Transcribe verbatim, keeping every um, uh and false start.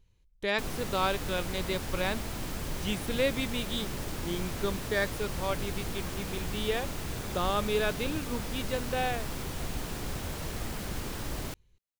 Tax दायर करने दे परैंत्त जिसलै बी मिगी इन्कम टैक्स अथॉरिटी दी चिट्ठी मिलदी ऐ तां मेरा दिल रुकी जंदा ऐ।